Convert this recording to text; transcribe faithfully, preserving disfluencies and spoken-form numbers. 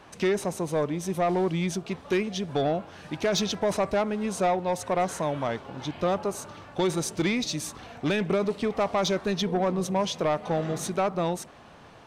que essas valorizem e valorizem o que tem de bom e que a gente possa até amenizar o nosso coração, Maicon, de tantas coisas tristes, lembrando que o Tapajé tem de bom a nos mostrar como cidadãos.